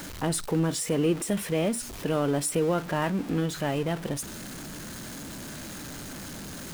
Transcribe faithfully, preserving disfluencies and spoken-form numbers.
Es comercialitza fresc, però la seua carn no és gaire apreciada.